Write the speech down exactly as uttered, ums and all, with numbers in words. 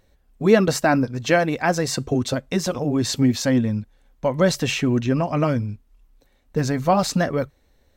We understand that the journey as a supporter isn't always smooth sailing, but rest assured you're not alone. There's a vast network